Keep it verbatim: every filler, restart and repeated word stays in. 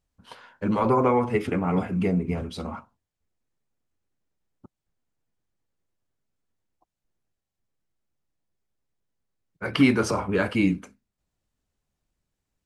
الموضوع دوت هيفرق مع الواحد جامد يعني بصراحة. اكيد يا صاحبي اكيد.